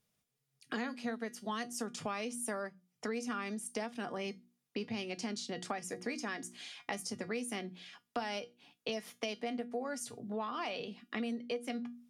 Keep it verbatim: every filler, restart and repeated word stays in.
I don't care if it's once or twice or three times, definitely be paying attention to twice or three times as to the reason. But if they've been divorced, why? I mean, it's important.